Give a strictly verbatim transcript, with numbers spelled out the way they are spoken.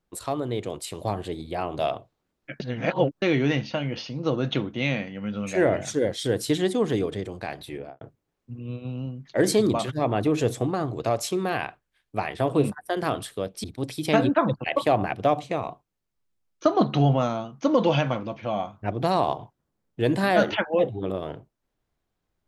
舱的那种情况是一样的。然后这个有点像一个行走的酒店，有没有这种感是觉？是是，其实就是有这种感觉。嗯，而且挺棒。你知道吗？就是从曼谷到清迈，晚上会发嗯，三趟车，几部提前一三趟个月买票买不到票，这么多吗？这么多还买不到票啊？买不到，人太人那泰国太多了。